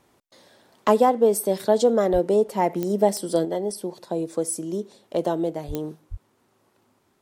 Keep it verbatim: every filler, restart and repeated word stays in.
اگر به استخراج منابع طبیعی و سوزاندن سوختهای فسیلی ادامه دهیم